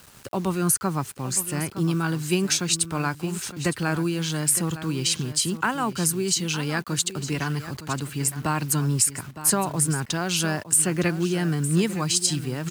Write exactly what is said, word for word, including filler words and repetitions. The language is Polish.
obowiązkowa w Polsce i niemal większość Polaków deklaruje, że sortuje śmieci, ale okazuje się, że jakość odbieranych odpadów jest bardzo niska, co oznacza, że segregujemy niewłaściwie